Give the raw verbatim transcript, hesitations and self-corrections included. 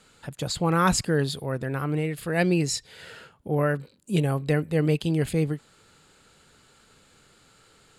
have just won Oscars, or they're nominated for Emmys, or, you know, they're they're making your favorite